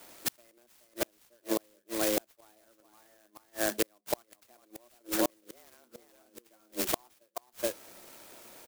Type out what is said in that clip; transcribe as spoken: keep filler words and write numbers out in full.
famous, and certainly, certainly that's why Urban Meyer, Meyer, you know, plucked Kevin Wilson from Indiana, who was Johnny Buffett, Buffett